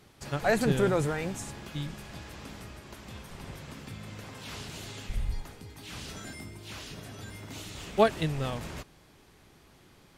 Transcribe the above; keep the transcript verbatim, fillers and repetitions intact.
I just went through those rings. Eat. What in the...